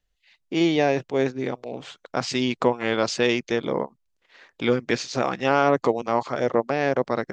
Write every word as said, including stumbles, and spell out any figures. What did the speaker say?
Y ya después, digamos, así con el aceite lo, lo empiezas a bañar con una hoja de romero para que